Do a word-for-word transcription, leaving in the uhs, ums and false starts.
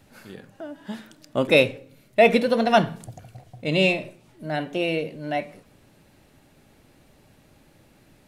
Iya. Oke. Okay. Eh gitu teman-teman. Ini nanti next